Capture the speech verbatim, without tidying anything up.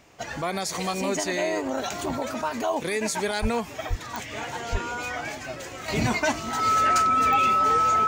Bana sa kumangod si Renz Virano.